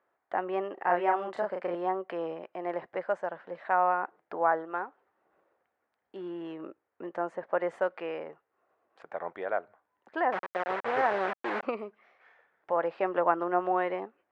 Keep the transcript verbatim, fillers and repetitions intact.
También había muchos que creían que en el espejo se reflejaba tu alma y entonces por eso que... Se te rompía el alma. Claro, se te rompía el alma. Por ejemplo, cuando uno muere,